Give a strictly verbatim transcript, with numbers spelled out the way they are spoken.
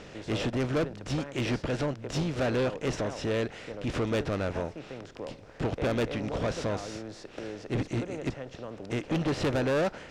Et je développe dix et je présente dix valeurs essentielles qu'il faut mettre en avant pour permettre une croissance. Et, et, et, et une de ces valeurs,